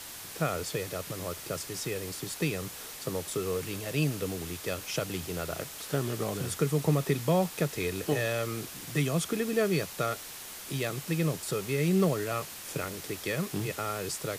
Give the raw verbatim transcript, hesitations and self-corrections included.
här så är det att man har ett klassificeringssystem som också då ringar in de olika schabligorna där. Stämmer bra det. Så ska du få komma tillbaka till. Mm. Det jag skulle vilja veta egentligen också, vi är i norra Frankrike, mm. vi är strax